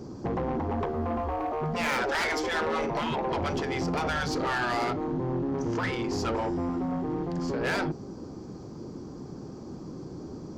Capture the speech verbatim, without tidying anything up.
Yeah, Dragon's Pheromone Bomb. A bunch of these others are uh, free, so, so yeah.